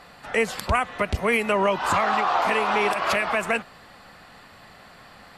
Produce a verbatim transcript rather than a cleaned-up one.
is trapped between the ropes. Are you kidding me? The champ has been